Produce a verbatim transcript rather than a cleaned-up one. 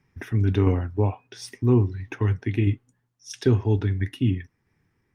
from the door and walked slowly toward the gate, still holding the key.